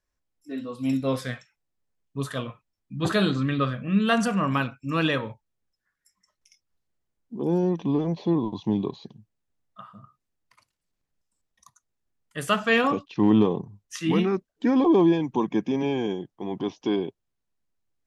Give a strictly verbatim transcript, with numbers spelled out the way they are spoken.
Del dos mil doce. Búscalo. Búscalo del dos mil doce. Un Lancer normal, no el Evo. El Lancer dos mil doce. Ajá. ¿Está feo? Está chulo. Sí. Bueno, yo lo veo bien porque tiene como que este